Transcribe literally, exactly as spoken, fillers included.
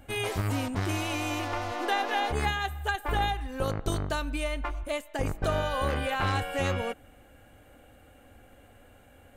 Sin ti deberías hacerlo tú también. Esta historia se borró.